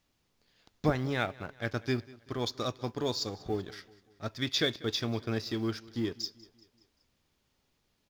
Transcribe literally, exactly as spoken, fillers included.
Понятно, это ты просто от вопроса уходишь. Отвечать, почему ты насилуешь птиц.